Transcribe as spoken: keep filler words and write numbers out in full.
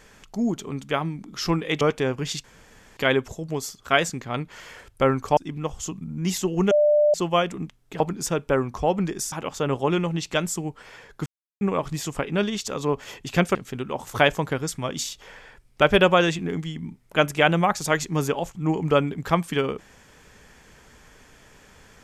gut. Und wir haben schon einen Leute, der richtig geile Promos reißen kann. Baron Corbin eben noch so nicht so hundert so weit und Corbin ist halt Baron Corbin, der ist, hat auch seine Rolle noch nicht ganz so gefunden und auch nicht so verinnerlicht. Also ich kann empfinden und auch frei von Charisma. Ich bleib ja dabei, dass ich ihn irgendwie ganz gerne mag. Das sage ich immer sehr oft, nur um dann im Kampf wieder